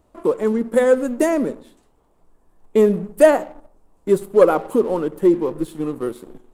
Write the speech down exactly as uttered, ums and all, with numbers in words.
and repair the damage. And that is what I put on the table of this university.